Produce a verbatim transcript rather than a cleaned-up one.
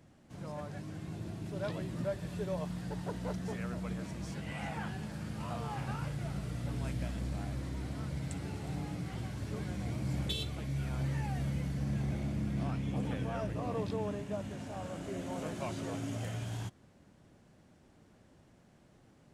Dog. So that way you can back the shit off. See, everybody has to sit down. I'm like that inside. Like neon. Oh, okay, there we go. AutoZone ain't got this out of being on. What I'm talking about.